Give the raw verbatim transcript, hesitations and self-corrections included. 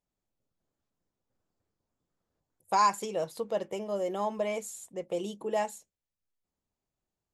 Fácil, lo súper tengo de nombres, de películas.